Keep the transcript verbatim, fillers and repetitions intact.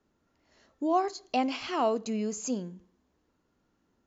What and how do you sing?